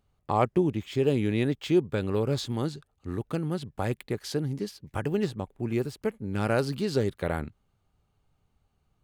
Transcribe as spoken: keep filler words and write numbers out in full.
Auto رکشا یونینہٕ چھ بنگلورس منٛز لوٗکن منٛز بایک ٹیکسن ہٕنٛدس بڑوٕنس مقبولیتس پیٹھ ناراضگی ظٲہر کران۔